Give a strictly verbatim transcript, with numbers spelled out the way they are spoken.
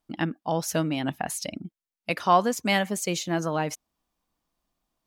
I'm also manifesting. I call this manifestation as a life.